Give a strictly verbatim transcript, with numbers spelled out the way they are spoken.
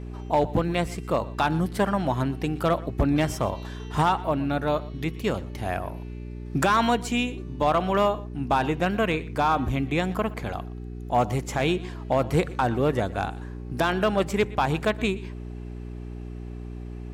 औपन्यासिक कान्हूचरण महांतींकर उपन्यास हा अन्नर द्वितीय अध्याय। गाँ मझी बरमूल बालीदांडरे गाँ भेंडियांकर खेल। अधे छाई अधे आलुओ जागा। दांड मझिरे पाही काटी